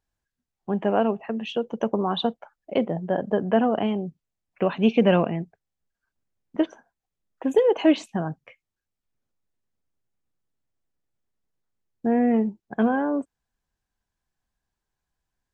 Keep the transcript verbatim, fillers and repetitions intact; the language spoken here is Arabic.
وانت بقى لو بتحب الشطة تاكل مع شطة، ايه ده ده ده, ده روقان، لوحديه كده روقان. ده انت ازاي ما بتحبش السمك؟ مم. انا